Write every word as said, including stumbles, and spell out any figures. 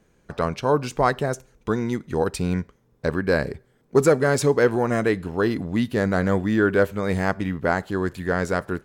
Locked On Chargers podcast, bringing you your team every day. What's up, guys? Hope everyone had a great weekend. I know we are definitely happy to be back here with you guys after